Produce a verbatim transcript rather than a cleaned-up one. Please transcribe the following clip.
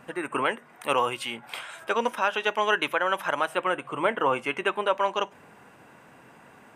ये रिक्रुटमेंट रही। देखो फास्ट होती है डिपार्टमेंट ऑफ फार्मेसी रिक्रुटमेंट रही। देखो आपंकर